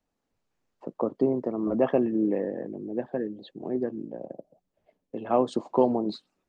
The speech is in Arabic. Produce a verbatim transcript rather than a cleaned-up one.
فكرتني انت لما دخل ال- لما دخل ال- اسمه ايه ده، الهاوس اوف كومونز،